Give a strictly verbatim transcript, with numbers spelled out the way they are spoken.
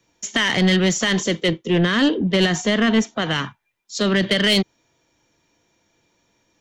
Està en el vessant septentrional de la Serra d'Espadà, sobre terreny